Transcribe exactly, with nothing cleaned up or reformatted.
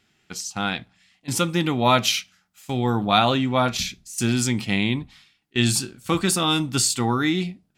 this time. And something to watch for while you watch Citizen Kane is focus on the story